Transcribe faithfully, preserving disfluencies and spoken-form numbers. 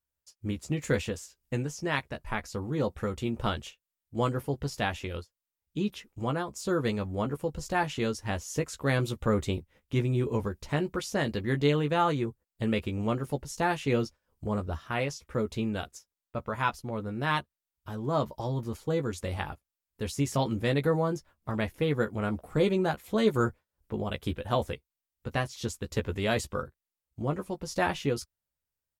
Meets Nutritious in the snack that packs a real protein punch. Wonderful Pistachios. Each one ounce serving of Wonderful Pistachios has six grams of protein, giving you over ten percent of your daily value and making Wonderful Pistachios one of the highest protein nuts. But perhaps more than that, I love all of the flavors they have. Their sea salt and vinegar ones are my favorite when I'm craving that flavor but want to keep it healthy. But that's just the tip of the iceberg. Wonderful Pistachios